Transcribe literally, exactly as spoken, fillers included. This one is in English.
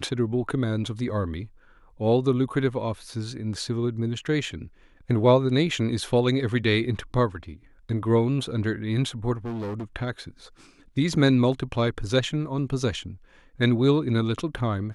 considerable commands of the army, all the lucrative offices in the civil administration, and while the nation is falling every day into poverty and groans under an insupportable load of taxes, these men multiply possession on possession, and will in a little time